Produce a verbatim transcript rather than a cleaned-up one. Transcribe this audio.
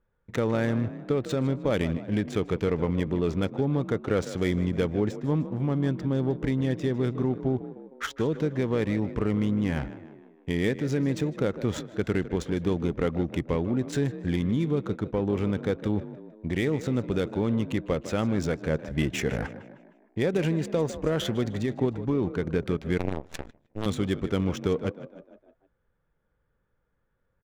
Николаем, тот самый парень, лицо которого мне было знакомо как раз своим недовольством в момент моего принятия в их группу, что-то говорил про меня. И это заметил Кактус, который после долгой прогулки по улице, лениво, как и положено коту, грелся на подоконнике под самый закат вечера. Я даже не стал спрашивать, где кот был, когда тот вернулся. Но судя по тому, что от...